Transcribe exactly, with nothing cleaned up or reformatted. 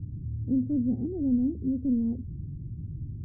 And towards the end of the night, you can watch